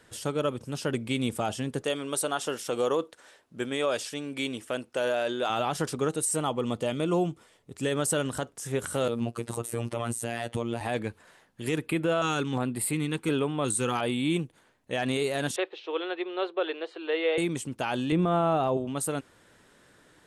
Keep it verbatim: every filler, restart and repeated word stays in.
الشجرة باتناشر جنيه، فعشان انت تعمل مثلا عشر شجرات بمية وعشرين جنيه، فانت ال- على عشر شجرات اساسا عقبال ما تعملهم تلاقي مثلا خدت في خ... ممكن تاخد فيهم تمن ساعات ولا حاجة. غير كده المهندسين هناك اللي هم الزراعيين، يعني انا شايف الشغلانة دي مناسبة للناس اللي هي ايه مش متعلمة او مثلا